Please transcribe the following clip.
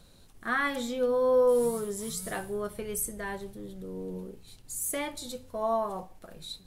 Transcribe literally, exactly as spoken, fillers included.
As de ouros estragou a felicidade dos dois. Sete de copas